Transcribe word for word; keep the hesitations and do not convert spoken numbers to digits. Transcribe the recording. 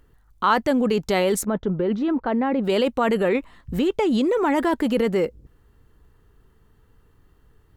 Athangudi tiles மற்றும் Belgium கண்ணாடி வேலைப்பாடுகள் வீட்டை இன்னும் அழகாக்குகிறது.